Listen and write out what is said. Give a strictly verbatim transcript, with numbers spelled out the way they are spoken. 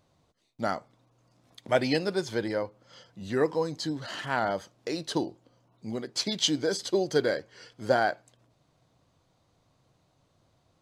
Now, by the end of this video, you're going to have a tool. I'm going to teach you this tool today that